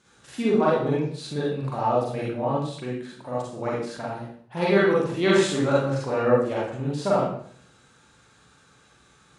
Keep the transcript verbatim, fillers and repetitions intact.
Few light wind-smitten clouds made wan streaks across the white sky, haggard with the fierce relentless glare of the afternoon sun.